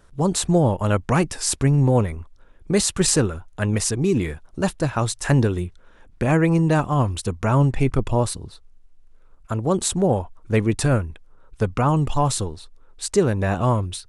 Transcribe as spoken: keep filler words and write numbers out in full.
Once more on a bright spring morning, Miss Priscilla and Miss Amelia left the house tenderly, bearing in their arms the brown paper parcels. And once more they returned, the brown parcels still in their arms.